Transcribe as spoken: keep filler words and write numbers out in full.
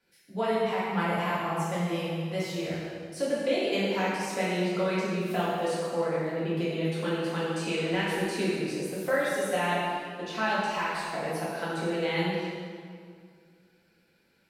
What impact might it have on spending this year? So the big impact to spending is going to be felt this quarter in the beginning of twenty twenty-two, and that's for two reasons. The first is that the child tax credits have come to an end.